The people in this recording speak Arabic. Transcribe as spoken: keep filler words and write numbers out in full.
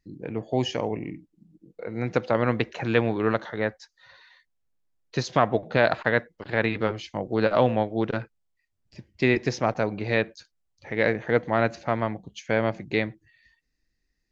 الوحوش او ال- اللي انت بتعملهم بيتكلموا بيقولوا لك حاجات، تسمع بكاء حاجات غريبة مش موجودة او موجودة، تبتدي تسمع توجيهات، حاجات حاجات معينة تفهمها ما كنتش فاهمها في الجيم.